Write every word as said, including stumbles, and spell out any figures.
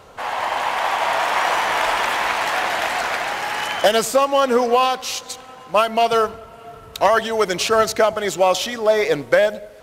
And as someone who watched my mother argue with insurance companies while she lay in bed